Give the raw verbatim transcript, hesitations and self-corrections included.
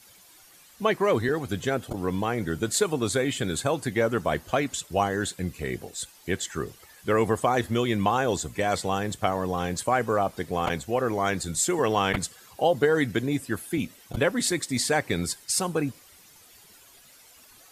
Mike Rowe here with a gentle reminder that civilization is held together by pipes, wires, and cables. It's true. There are over five million miles of gas lines, power lines, fiber optic lines, water lines, and sewer lines, all buried beneath your feet. And every sixty seconds, somebody